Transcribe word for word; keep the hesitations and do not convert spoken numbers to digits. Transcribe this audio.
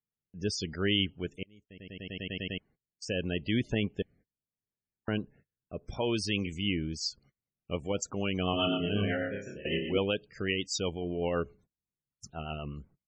disagree with anything said, and I do think that different opposing views of what's going on in America today. Will it create civil war? Um,